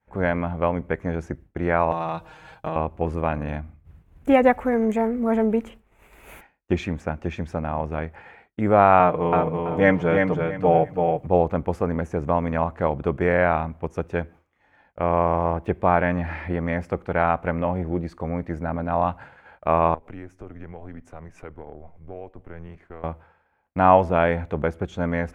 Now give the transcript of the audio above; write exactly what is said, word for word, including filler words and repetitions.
Ďakujem veľmi pekne, že si prijala pozvanie. Ja ďakujem, že môžem byť. Teším sa, teším sa naozaj. Iva, uh, viem, že, viem, to, že bol, bol, bolo ten posledný mesiac veľmi neľahké obdobie a v podstate uh, tepláreň je miesto, ktorá pre mnohých ľudí z komunity znamenala uh, priestor, kde mohli byť sami sebou. Bolo to pre nich uh, naozaj to bezpečné miesto,